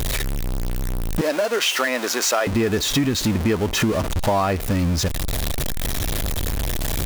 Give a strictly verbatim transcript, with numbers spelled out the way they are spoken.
Another strand is this idea that students need to be able to apply things.